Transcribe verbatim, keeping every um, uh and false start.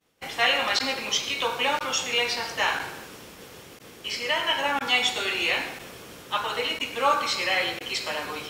Θα έλεγα μαζί με τη μουσική το πλέον προσφυλές σε αυτά. Η σειρά «Ένα γράμμα μια ιστορία» αποτελεί την πρώτη σειρά ελληνικής παραγωγής